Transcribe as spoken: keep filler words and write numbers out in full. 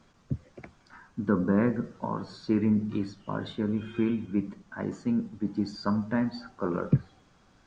The bag or syringe is partially filled with icing which is sometimes colored.